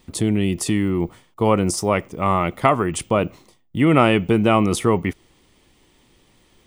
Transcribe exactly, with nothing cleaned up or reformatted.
opportunity to go ahead and select uh, coverage. But you and I have been down this road before.